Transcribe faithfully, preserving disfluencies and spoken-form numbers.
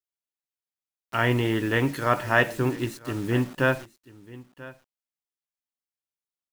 Eine Lenkradheizung ist im Winter